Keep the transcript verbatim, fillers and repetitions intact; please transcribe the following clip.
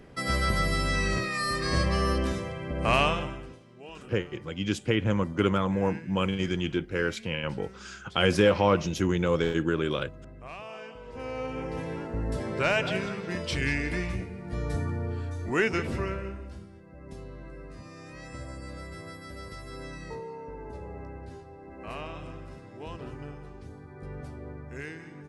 Paid. Like, you just paid him a good amount of more money than you did Paris Campbell. Isaiah Hodgins, who we know they really like. That you've been cheating with a friend. I wanna know. Hey.